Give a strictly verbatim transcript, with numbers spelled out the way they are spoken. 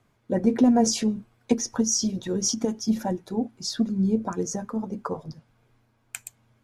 La déclamation expressive du récitatif alto est soulignée par les accords des cordes.